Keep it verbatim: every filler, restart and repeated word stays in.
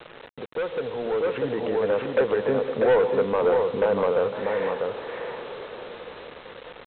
The person who was really giving us everything was the mother, my mother, my mother.